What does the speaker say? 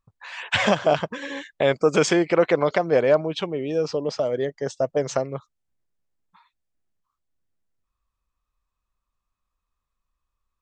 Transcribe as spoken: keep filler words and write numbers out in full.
Entonces sí, creo que no cambiaría mucho mi vida, solo sabría qué está pensando.